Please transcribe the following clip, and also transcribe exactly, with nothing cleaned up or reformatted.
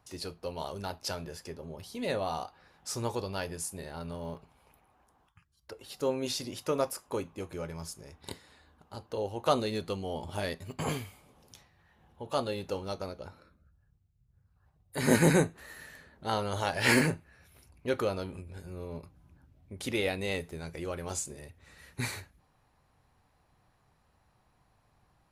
ってちょっとまあうなっちゃうんですけども、姫はそんなことないですね。あの、と人見知り、人懐っこいってよく言われますね。あと、他の犬とも、はい。他の犬ともなかなかあの、はい。よくあの、あの、綺麗やねってなんか言われますね。